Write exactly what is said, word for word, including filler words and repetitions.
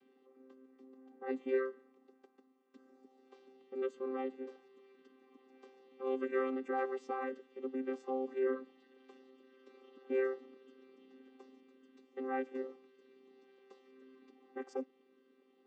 Right here. And this one right here. Over here on the driver's side, it'll be this hole here, here, and right here. Next up.